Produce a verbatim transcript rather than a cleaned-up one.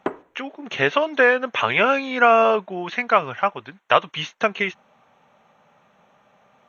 조금 개선되는 방향이라고 생각을 하거든. 나도 비슷한 케이스